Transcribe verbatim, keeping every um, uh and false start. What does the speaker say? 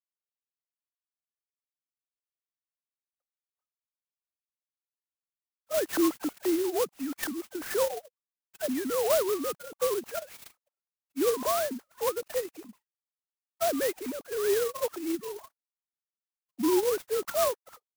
I choose to see what you choose to show, and you know I will not apologize. You're mine for the taking. I'm making a career of evil. Blue Oyster Cult